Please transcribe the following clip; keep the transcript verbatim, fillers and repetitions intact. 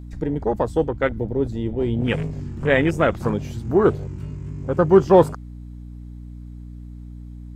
Прямиков особо как бы вроде его и нет. Я не знаю, пацаны, что сейчас будет. Это будет жестко.